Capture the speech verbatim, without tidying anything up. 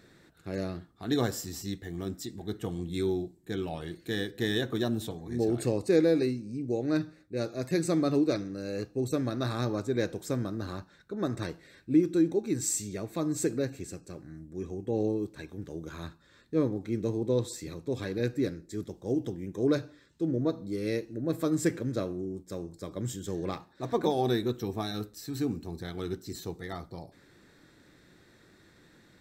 係啊，嚇呢個係時事評論節目嘅重要嘅來嘅嘅一個因素。冇錯，即係咧，你以往咧，你話啊聽新聞，好多人誒報新聞啦嚇，或者你係讀新聞啦嚇。咁問題你要對嗰件事有分析咧，其實就唔會好多提供到嘅嚇。因為我見到好多時候都係咧，啲人照讀稿，讀完稿咧都冇乜嘢，冇乜分析，咁就就就咁算數噶啦。嗱，不過我哋個做法有少少唔同，就係、是、我哋嘅節數比較多。